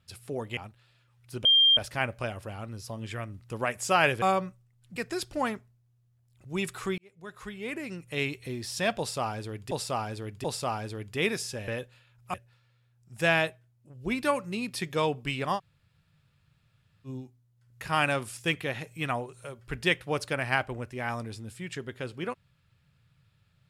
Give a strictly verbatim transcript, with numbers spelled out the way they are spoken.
to four games, which is the best kind of playoff round, as long as you're on the right side of it. Um, at this point, we've created we're creating a a sample size or a sample size or a sample size or a data set uh, that we don't need to go beyond to kind of think, you know, uh, predict what's going to happen with the Islanders in the future, because we don't